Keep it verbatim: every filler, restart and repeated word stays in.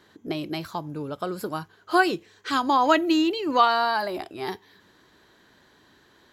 ในในคอมดูแล้วก็รู้สึกว่าเฮ้ยหาหมอวันนี้นี่ว่าอะไรอย่างเงี้ย